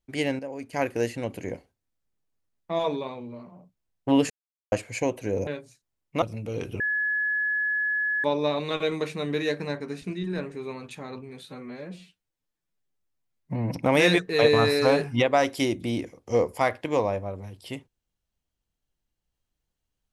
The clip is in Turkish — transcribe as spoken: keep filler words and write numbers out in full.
Birinde o iki arkadaşın oturuyor. Allah Allah. Buluşup baş başa oturuyorlar. Evet. Ne yaptın böyle durum? Vallahi onlar en başından beri yakın arkadaşım değillermiş o zaman çağrılmıyorsam eğer. Hmm. Ama ya bir Ve olay varsa eee, ya belki bir ö, farklı bir olay var belki.